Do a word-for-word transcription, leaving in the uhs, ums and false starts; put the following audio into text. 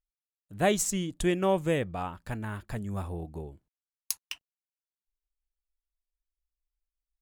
Thaici twi Novemba kana kanyua hongo.